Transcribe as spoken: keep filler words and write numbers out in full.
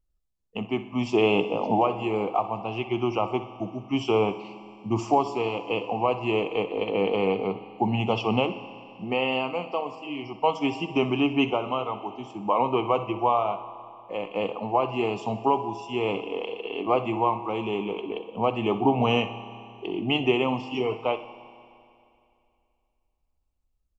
un peu plus, euh, on va dire, avantagé que d'autres, avec beaucoup plus euh, de force, euh, on va dire, euh, euh, euh, communicationnelle. Mais en même temps aussi, je pense que si Dembélé veut également remporter ce ballon, il va devoir, euh, euh, on va dire, son club aussi, euh, il va devoir employer les, les, les, on va dire, les gros moyens. Et mine de rien aussi, euh,